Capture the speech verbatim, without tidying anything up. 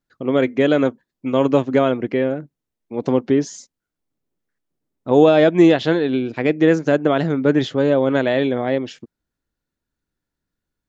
اقول لهم يا رجاله انا النهارده في الجامعه الامريكيه، في مؤتمر بيس. هو يا ابني عشان الحاجات دي لازم تقدم عليها من بدري شويه، وانا العيال اللي معايا مش